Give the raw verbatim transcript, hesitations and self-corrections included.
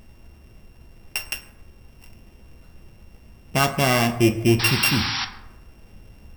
Pápá oko tútù.